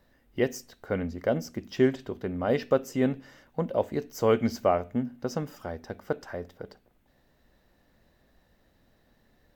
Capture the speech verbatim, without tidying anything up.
Jetzt können Sie ganz gechillt durch den Mai spazieren und auf Ihr Zeugnis warten, das am Freitag verteilt wird.